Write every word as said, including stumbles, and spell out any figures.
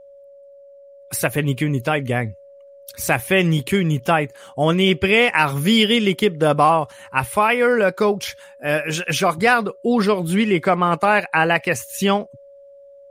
ça fait ni queue ni tête, gang. Ça fait ni queue ni tête. On est prêt à revirer l'équipe de bord, à fire le coach. Euh, je, je regarde aujourd'hui les commentaires à la question